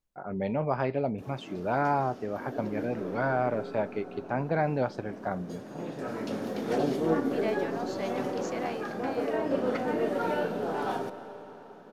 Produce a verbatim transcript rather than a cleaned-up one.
Al menos vas a ir a la misma ciudad, te vas a cambiar de lugar, o sea, ¿qué, qué tan grande va a ser el cambio? Pues mira, yo no sé, yo quisiera irme